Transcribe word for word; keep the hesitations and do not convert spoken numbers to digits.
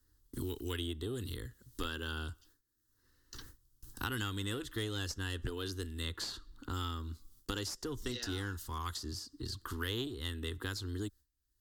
what are you doing here? But uh, I don't know. I mean, they looked great last night, but it was the Knicks. Um, but I still think yeah. De'Aaron Fox is, is great, and they've got some really